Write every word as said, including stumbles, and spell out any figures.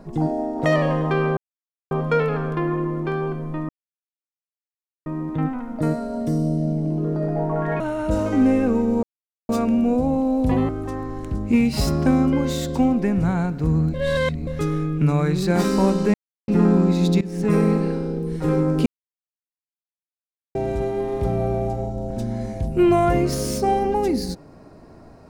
Meu amor, estamos condenados. Nós já podemos dizer que nós somos